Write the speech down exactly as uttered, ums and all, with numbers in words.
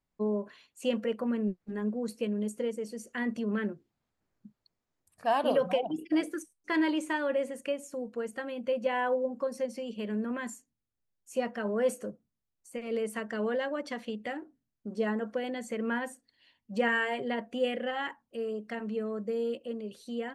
siempre como en una angustia, en un estrés, eso es antihumano. Y Claro, lo que no. dicen estos canalizadores es que supuestamente ya hubo un consenso y dijeron no más, se acabó esto, se les acabó la guachafita, ya no pueden hacer más, ya la tierra eh, cambió de energía